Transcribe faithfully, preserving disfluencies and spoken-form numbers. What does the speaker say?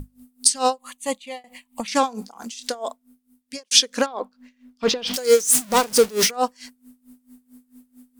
co chcecie osiągnąć. To pierwszy krok, chociaż to jest bardzo dużo,